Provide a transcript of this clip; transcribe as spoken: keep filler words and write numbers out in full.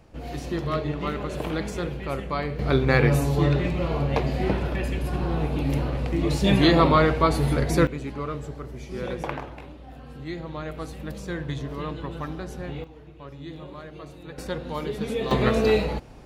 इसके बाद ये हमारे पास फ्लेक्सर कार्पाई अल्नेरिस, ये हमारे पास फ्लेक्सर डिजिटोरम सुपरफिशियलिस है, ये हमारे पास फ्लेक्सर डिजिटोरम प्रोफंडस है और ये हमारे पास फ्लेक्सर पॉलिसिस लॉन्गस है।